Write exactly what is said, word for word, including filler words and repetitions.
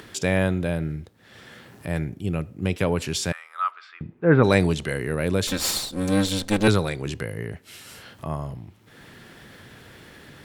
stand and and you know make out what you're saying. And obviously, there's a language barrier, right? Let's just there's just there's a language barrier. Um,